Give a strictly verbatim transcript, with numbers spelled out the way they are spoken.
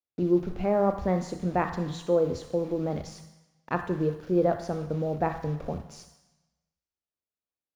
We will prepare our plans to combat and destroy this horrible menace, after we have cleared up some of the more baffling points.